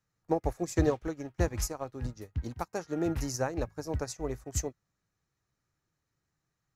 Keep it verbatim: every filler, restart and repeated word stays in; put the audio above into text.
pour fonctionner en plug and play avec Serato D J. Ils partagent le même design, la présentation et les fonctions